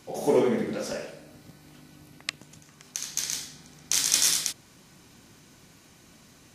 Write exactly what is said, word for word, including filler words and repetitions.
心がけてください。